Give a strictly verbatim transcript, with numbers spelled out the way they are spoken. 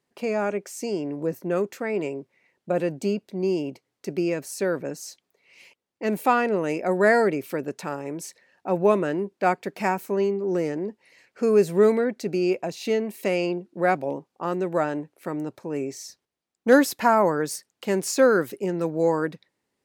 chaotic scene with no training, but a deep need to be of service. And finally, a rarity for the times, a woman, Doctor Kathleen Lynn, who is rumored to be a Sinn Féin rebel on the run from the police. Nurse Powers can serve in the ward